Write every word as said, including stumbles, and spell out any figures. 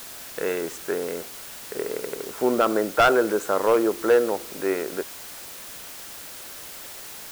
este, eh, fundamental el desarrollo pleno de, de